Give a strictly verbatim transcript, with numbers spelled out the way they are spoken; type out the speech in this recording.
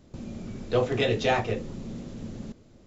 Don't forget a jacket.